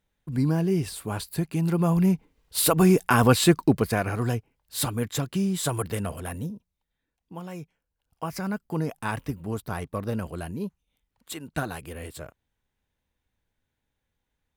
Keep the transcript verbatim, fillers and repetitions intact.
बिमाले स्वास्थ्य केन्द्रमा हुने सबै आवश्यक उपचारहरूलाई समेट्छ कि समेट्दैन होला नि? मलाई अचानक कुनै आर्थिक बोझ त आइपर्दैन होला नि? चिन्ता लागिरहेछ।